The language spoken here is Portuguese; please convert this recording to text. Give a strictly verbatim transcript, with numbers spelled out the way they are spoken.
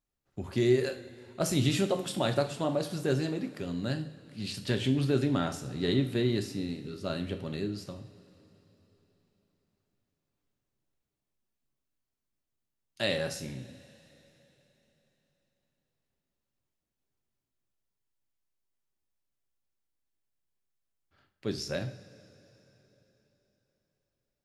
Porque, assim, a gente não estava acostumado, a gente tá acostumado mais com os desenhos americanos, né? Que já tinha uns desenhos massa. E aí veio, assim, os animes japoneses e tal. É, assim, pois é.